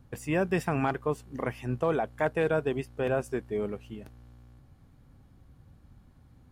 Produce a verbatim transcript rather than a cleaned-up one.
En la Universidad de San Marcos regentó la cátedra de Vísperas de Teología.